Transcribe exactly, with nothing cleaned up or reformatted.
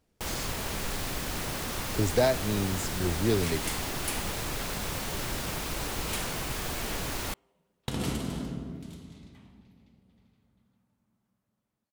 Because that means you're really making.